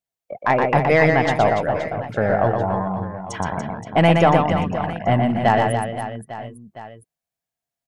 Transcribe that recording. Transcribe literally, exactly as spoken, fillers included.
I, I very much felt Rowan for a long time, and I don't anymore, and that is that is that is that is